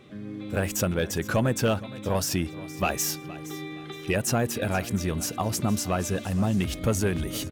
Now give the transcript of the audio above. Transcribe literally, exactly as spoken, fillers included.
Rechtsanwälte Kommeter, Rossi, Weiß. Derzeit erreichen Sie uns ausnahmsweise einmal nicht persönlich.